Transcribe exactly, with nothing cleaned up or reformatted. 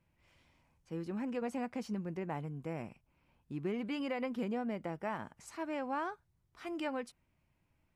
자, 요즘 환경을 생각하시는 분들 많은데 이 웰빙이라는 개념에다가 사회와 환경을